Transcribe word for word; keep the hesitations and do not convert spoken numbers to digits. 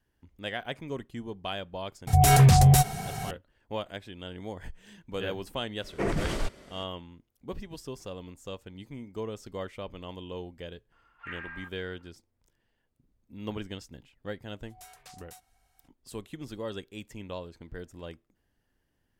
Like, I, I can go to Cuba, buy a box, and that's fine. Right. Well, actually, not anymore. But yeah. that was fine yesterday, right? Um, but people still sell them and stuff, and you can go to a cigar shop and on the low get it. You know, it'll be there, just nobody's going to snitch, right, kind of thing? Right. So a Cuban cigar is like eighteen dollars compared to, like,